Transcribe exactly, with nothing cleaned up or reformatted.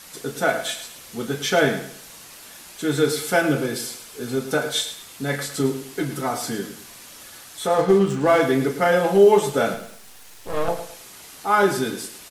attached with a chain, just as Fenris is attached next to Yggdrasil. So who's riding the pale horse then? Well, Isis.